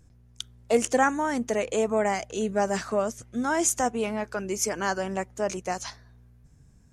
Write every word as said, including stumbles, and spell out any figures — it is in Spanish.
El tramo entre Évora y Badajoz no está bien acondicionado en la actualidad.